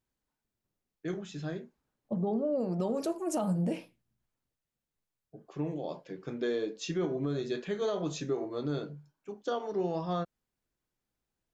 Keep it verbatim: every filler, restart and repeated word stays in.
일곱 시 사이? 어, 너무, 너무 조금 자는데? 어, 그런 것 같아. 근데 집에 오면 이제 퇴근하고 집에 오면은 쪽잠으로 한